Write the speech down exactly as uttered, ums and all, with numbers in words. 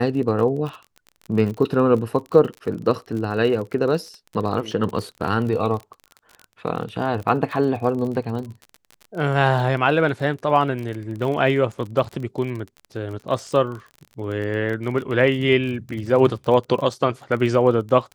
عادي بروح من كتر ما انا بفكر في الضغط اللي عليا او كده، بس ما بعرفش انام اصلا، بقى عندي ارق. فمش عارف عندك حل لحوار النوم ده كمان؟ آه يا معلم، انا فاهم طبعا ان النوم ايوه في الضغط بيكون مت... متاثر، والنوم القليل بيزود التوتر اصلا، فده بيزود الضغط.